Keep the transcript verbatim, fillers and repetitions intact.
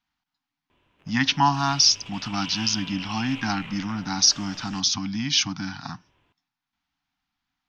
یک ماه است متوجه زگیل‌هایی در بیرون دستگاه تناسلی شده ام.